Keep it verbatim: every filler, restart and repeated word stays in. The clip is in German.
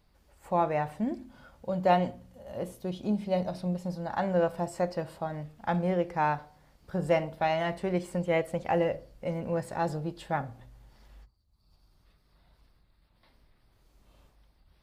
vorwerfen. Und dann ist durch ihn vielleicht auch so ein bisschen so eine andere Facette von Amerika präsent, weil natürlich sind ja jetzt nicht alle in den U S A so wie Trump.